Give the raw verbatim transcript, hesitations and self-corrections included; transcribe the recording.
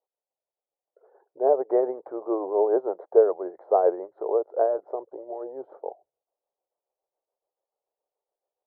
Navigating to Google isn't terribly exciting, so let's add something more useful.